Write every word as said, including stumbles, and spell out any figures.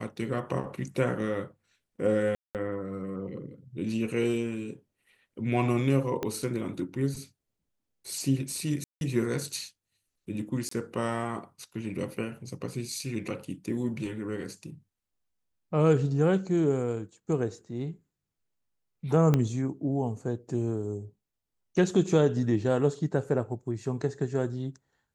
partira pas plus tard. euh, euh, euh, je dirais, mon honneur au sein de l'entreprise si, si, si je reste. Et du coup, je ne sais pas ce que je dois faire. Je ne sais pas si, si je dois quitter ou bien je vais rester. Euh, je dirais que euh, tu peux rester dans la mesure où, en fait, euh, qu'est-ce que tu as dit déjà lorsqu'il t'a fait la proposition? Qu'est-ce que tu as dit?